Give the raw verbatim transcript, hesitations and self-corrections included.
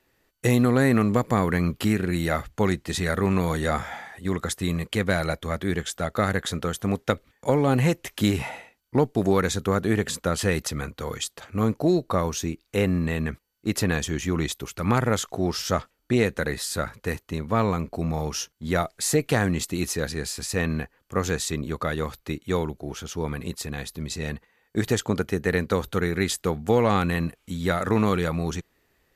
Eino Leinon Vapauden kirja, poliittisia runoja, julkaistiin keväällä tuhatyhdeksänsataakahdeksantoista, mutta ollaan hetki loppuvuodessa tuhatyhdeksänsataaseitsemäntoista, noin kuukausi ennen itsenäisyysjulistusta. Marraskuussa Pietarissa tehtiin vallankumous ja se käynnisti itse asiassa sen prosessin, joka johti joulukuussa Suomen itsenäistymiseen. Yhteiskuntatieteiden tohtori Risto Volanen ja runoilijamuusikko